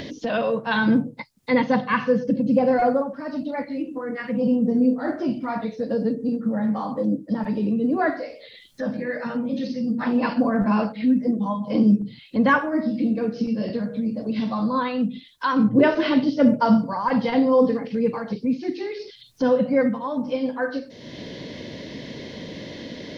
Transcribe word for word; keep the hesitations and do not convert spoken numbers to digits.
So um, N S F asked us to put together a little project directory for navigating the New Arctic projects for those of you who are involved in navigating the New Arctic. So if you're um, interested in finding out more about who's involved in, in that work, you can go to the directory that we have online. Um, we also have just a, a broad general directory of Arctic researchers. So if you're involved in Arctic